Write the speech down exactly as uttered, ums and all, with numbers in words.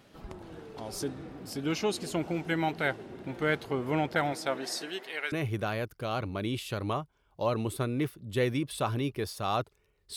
C'est, c'est deux choses qui sont complémentaires. On peut être volontaire en service civique et हिदायतकार Manish Sharma और मुसन्निफ जयदीप साहनी के साथ